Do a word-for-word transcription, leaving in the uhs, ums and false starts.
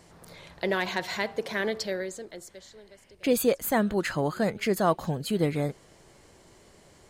这些散布仇恨、制造恐惧的人